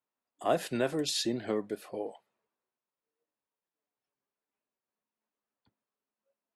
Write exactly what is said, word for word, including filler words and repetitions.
I've never seen her before.